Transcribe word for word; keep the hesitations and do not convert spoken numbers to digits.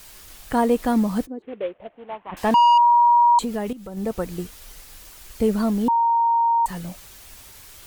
काल एका महत्त्वाच्या बैठकीला जाताना गाडी बंद पडली तेव्हा मी झालो.